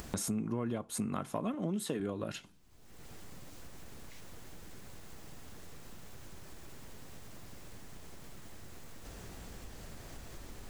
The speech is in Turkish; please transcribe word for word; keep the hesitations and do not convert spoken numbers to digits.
rol yapsınlar falan, onu seviyorlar.